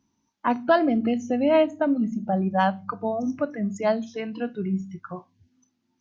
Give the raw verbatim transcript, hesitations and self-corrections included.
Actualmente se ve a esta municipalidad como un potencial centro turístico.